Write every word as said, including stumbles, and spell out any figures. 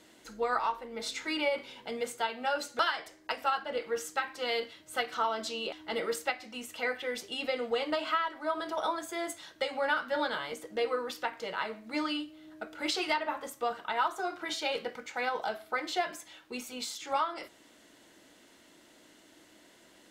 were often mistreated and misdiagnosed, but I thought that it respected psychology and it respected these characters even when they had real mental illnesses. They were not villainized. They were respected. I really appreciate that about this book. I also appreciate the portrayal of friendships. We see strong